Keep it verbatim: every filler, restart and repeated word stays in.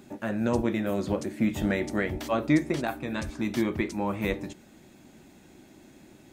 and nobody knows what the future may bring. I do think that I can actually do a bit more here to